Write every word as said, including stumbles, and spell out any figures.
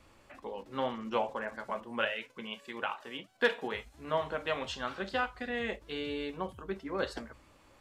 ecco, non gioco neanche a Quantum Break, quindi figuratevi. Per cui non perdiamoci in altre chiacchiere e il nostro obiettivo è sempre